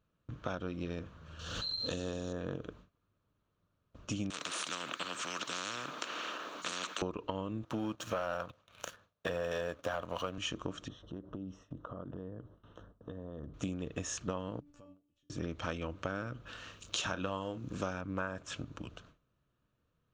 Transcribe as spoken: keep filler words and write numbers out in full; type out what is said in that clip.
برای دین اسلام آوردن قرآن بود و در واقع میشه گفتش که بیسیکال دین اسلام و معجزه پیامبر کلام و متن بود.